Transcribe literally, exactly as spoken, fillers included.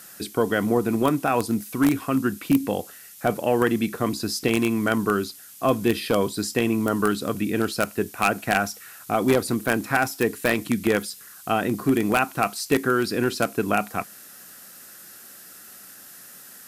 this program, more than one thousand three hundred people have already become sustaining members of this show, sustaining members of the Intercepted podcast. Uh, we have some fantastic thank you gifts, uh, including laptop stickers, Intercepted laptop